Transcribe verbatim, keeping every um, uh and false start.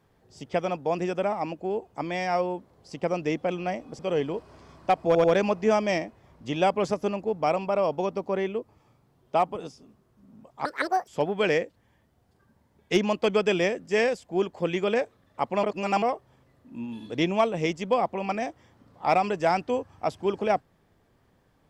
शिक्षादान बंद हो द्वारा आमको आम आउ शिक्षादान दे पारू ना व्यस्त रही तापर आम जिला प्रशासन को बारंबार अवगत करइलु सब बेले यही मंतव्य देले जे स्कूल खोली गले आपण नाम रिन्यूअल हो आपण मैंने आराम रे जातु आ स्कूल खोले